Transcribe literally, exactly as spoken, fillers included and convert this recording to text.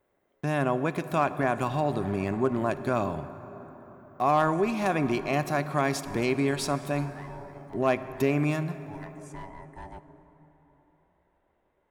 Then a wicked thought grabbed a hold of me and wouldn't let go. Are we having the Antichrist baby or something? Like Damien?